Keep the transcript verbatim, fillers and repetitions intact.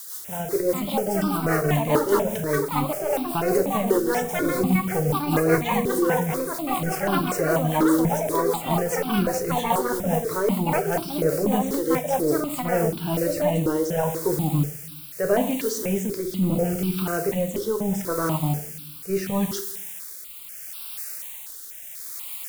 Dabei geht es wesentlich nur um die Frage der Sicherungsverwahrung. Die Schuld